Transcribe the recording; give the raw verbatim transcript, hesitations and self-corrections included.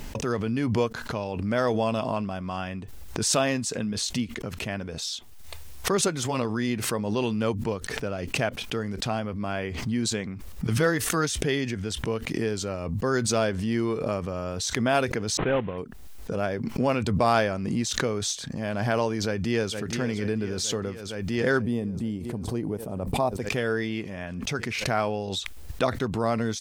author of a new book called Marijuana on My Mind, The Science and Mystique of Cannabis. First, I just want to read from a little notebook that I kept during the time of my using. The very first page of this book is a bird's eye view of a schematic of a sailboat that I wanted to buy on the East Coast, and I had all these ideas for ideas, turning it into ideas, this sort ideas, of ideas, Airbnb, ideas, complete with an apothecary and Turkish towels, Doctor Bronner's